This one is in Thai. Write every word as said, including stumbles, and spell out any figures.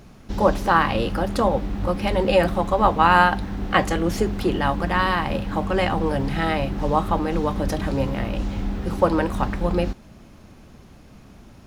กดใส่ก็จบก็แค่นั้นเองเขาก็บอกว่าอาจจะรู้สึกผิดแล้วก็ได้เขาก็เลยเอาเงินให้เพราะว่าเขาไม่รู้ว่าเขาจะทำยังไงคือคนมันขอโทษไม่